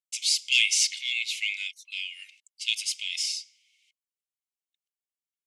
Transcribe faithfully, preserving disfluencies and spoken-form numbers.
Some spice comes from that flower, so it's a spice.